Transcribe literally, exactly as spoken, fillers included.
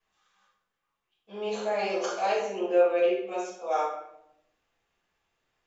михаил хазин говорит москва